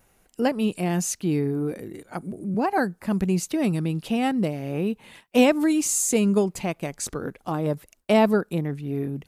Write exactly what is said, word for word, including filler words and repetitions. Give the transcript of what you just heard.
Let me ask you, what are companies doing? I mean, can they? Every single tech expert I have ever interviewed